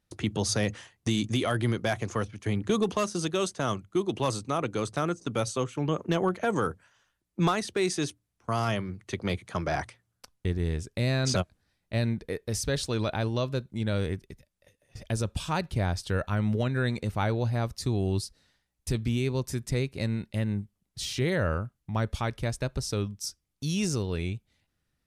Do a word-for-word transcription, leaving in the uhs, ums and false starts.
people say the the argument back and forth between Google Plus is a ghost town. Google Plus is not a ghost town. It's the best social no- network ever. MySpace is prime to make a comeback. It is. And so. and especially, I love that, you know, it, it, as a podcaster, I'm wondering if I will have tools to be able to take and, and share my podcast episodes easily